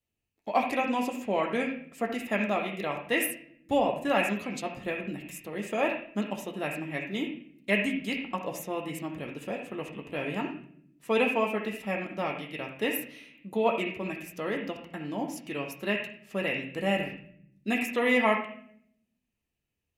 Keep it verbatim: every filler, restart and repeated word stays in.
Og akkurat nå så får du førtifem dager gratis, både til deg som kanskje har prøvd Nextory før, men også til deg som er helt ny. Jeg digger at også de som har prøvd det før får lov til å prøve igjen. For å få førtifem dager gratis, gå inn på nextory punktum no skråstrek foreldrer. Nextory har